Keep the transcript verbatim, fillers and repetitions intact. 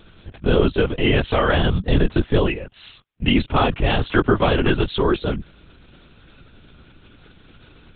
those of A S R M and its affiliates. These podcasts are provided as a source of